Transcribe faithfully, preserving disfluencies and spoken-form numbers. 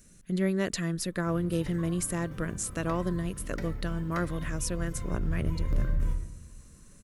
And during that time Sir Gawain gave him many sad brunts, that all the knights that looked on marvelled how Sir Launcelot might endure them.